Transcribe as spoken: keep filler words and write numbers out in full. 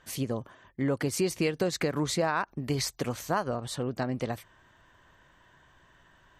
Lo que sí es cierto es que Rusia ha destrozado absolutamente la